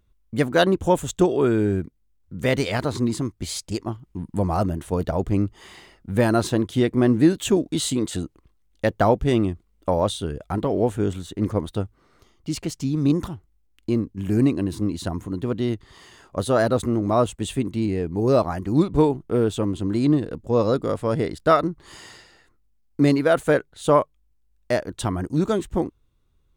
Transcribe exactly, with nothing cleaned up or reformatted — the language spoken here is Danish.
Jeg vil gerne lige prøve at forstå, øh, hvad det er, der sådan ligesom bestemmer, hvor meget man får i dagpenge. Verner Sandkirk, man vedtog i sin tid, at dagpenge og også andre overførselsindkomster, de skal stige mindre end lønningerne sådan i samfundet. Det var det. Og så er der sådan nogle meget specifikke måder at regne det ud på, øh, som, som Lene prøvede at redegøre for her i starten. Men i hvert fald, så er, tager man udgangspunkt